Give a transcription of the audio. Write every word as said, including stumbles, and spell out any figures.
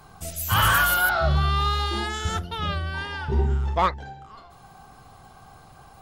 Bonk.